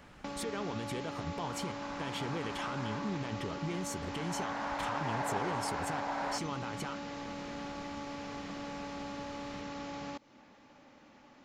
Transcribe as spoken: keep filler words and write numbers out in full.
虽然我们觉得很抱歉，但是为了查明遇难者冤死的真相，查明责任所在，希望大家